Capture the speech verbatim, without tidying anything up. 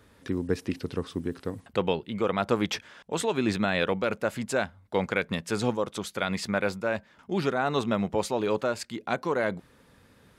bez týchto troch subjektov. To bol Igor Matovič. Oslovili sme aj Roberta Fica, konkrétne cez hovorcu strany Smer es dé. Už ráno sme mu poslali otázky, ako reaguje.